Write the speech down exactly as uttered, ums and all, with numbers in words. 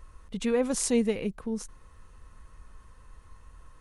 Did you ever see the equals?